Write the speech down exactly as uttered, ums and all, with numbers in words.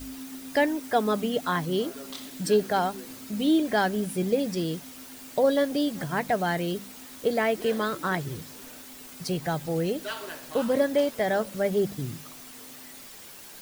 कनकमबी आहे जेका बेलगावी ज़िले जे ओलंदी घाट वारे इलाइक़े मां आहे जेका पोइ उभरंदे तरफ़ वहे थी।